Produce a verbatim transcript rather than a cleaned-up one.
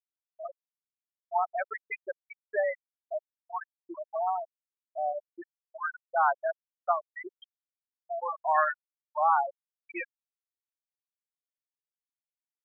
want everything that we say and we want to align uh, with the Word of God. That's the foundation for our lives. If